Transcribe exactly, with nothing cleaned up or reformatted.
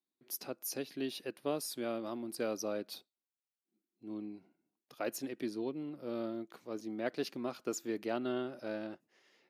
Gibt es tatsächlich etwas, wir haben uns ja seit nun dreizehn Episoden äh, quasi merklich gemacht, dass wir gerne äh,